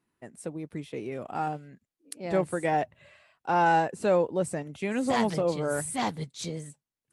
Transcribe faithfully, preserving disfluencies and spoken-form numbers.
So we appreciate you. Um, yes. Don't forget. Uh, so listen, June is savages, almost over. Savages.